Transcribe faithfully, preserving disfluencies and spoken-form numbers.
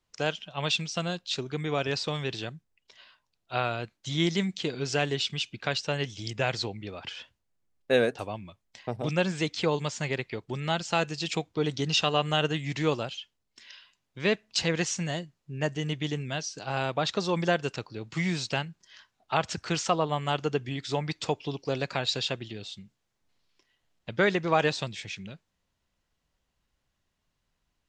Der. Ama şimdi sana çılgın bir varyasyon vereceğim. Ee, diyelim ki özelleşmiş birkaç tane lider zombi var. Evet. Tamam mı? Aha. Bunların zeki olmasına gerek yok. Bunlar sadece çok böyle geniş alanlarda yürüyorlar. Ve çevresine nedeni bilinmez ee, başka zombiler de takılıyor. Bu yüzden artık kırsal alanlarda da büyük zombi topluluklarıyla karşılaşabiliyorsun. E, Böyle bir varyasyon düşün şimdi.